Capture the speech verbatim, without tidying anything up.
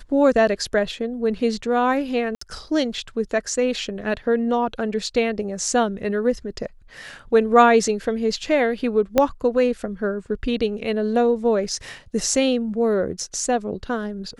wore that expression when his dry hands clenched with vexation at her not understanding a sum in arithmetic. When rising from his chair he would walk away from her, repeating in a low voice the same words several times